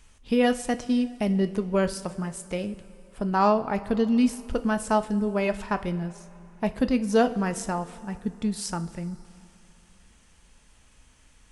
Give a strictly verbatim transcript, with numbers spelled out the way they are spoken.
Here, said he, ended the worst of my state, for now I could at least put myself in the way of happiness. I could exert myself, I could do something.